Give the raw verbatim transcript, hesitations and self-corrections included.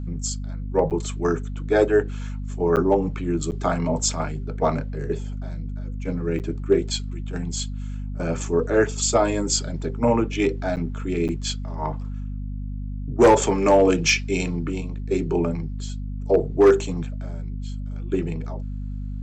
humans and robots work together for long periods of time outside the planet Earth and have generated great returns uh, for Earth science and technology, and create a wealth of knowledge in being able and of working and uh, living out.